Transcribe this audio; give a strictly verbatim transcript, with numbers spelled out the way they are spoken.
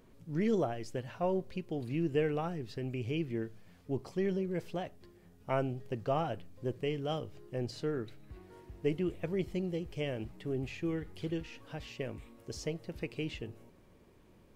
Realize that how people view their lives and behavior will clearly reflect on the God that they love and serve. They do everything they can to ensure Kiddush Hashem, the sanctification